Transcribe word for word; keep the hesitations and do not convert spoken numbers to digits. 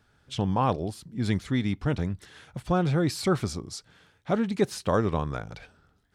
models using three D printing of planetary surfaces. How did you get started on that?